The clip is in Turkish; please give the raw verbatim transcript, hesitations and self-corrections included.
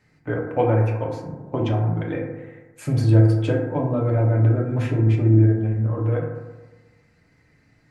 Böyle polaritik olsun. Hocam böyle sımsıcak tutacak. Onunla beraber de ben mışıl mışıl giderim yani orada.